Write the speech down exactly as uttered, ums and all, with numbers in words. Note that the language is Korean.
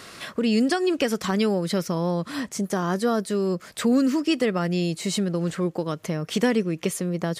우리 윤정님께서 다녀오셔서 진짜 아주 아주 좋은 후기들 많이 주시면 너무 좋을 것 같아요. 기다리고 있겠습니다.